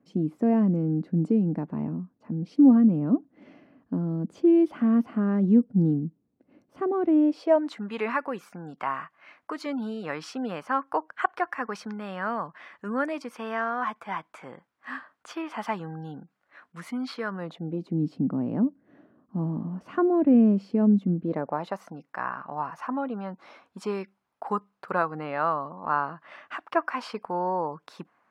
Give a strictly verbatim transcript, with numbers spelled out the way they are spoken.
있어야 하는 존재인가 봐요. 참 심오하네요. 어, 칠사사육 님. 삼월에 시험 준비를 하고 있습니다. 꾸준히 열심히 해서 꼭 합격하고 싶네요. 응원해주세요. 하트 하트. 칠사사육 님. 무슨 시험을 준비 중이신 거예요? 어, 삼월에 시험 준비라고 하셨으니까 와, 삼월이면 이제 곧 돌아오네요. 와, 합격하시고 기,